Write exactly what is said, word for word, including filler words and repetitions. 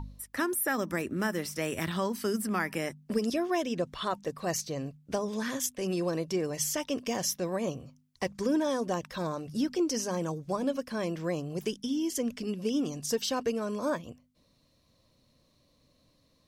Come celebrate Mother's Day at Whole Foods Market. When you're ready to pop the question, the last thing you want to do is second-guess the ring. At Blue Nile dot com, you can design a one-of-a-kind ring with the ease and convenience of shopping online.